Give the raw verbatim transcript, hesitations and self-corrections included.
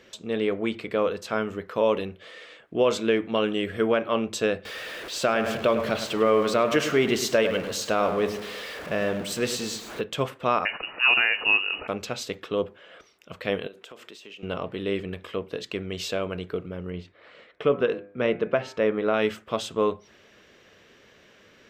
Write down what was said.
nearly a week ago at the time of recording, was Luke Molyneux, who went on to sign for Doncaster Rovers. I'll just read his statement to start with. Um, so this is the tough part. Fantastic club. I've came to the tough decision that I'll be leaving the club that's given me so many good memories. Club that made the best day of my life possible.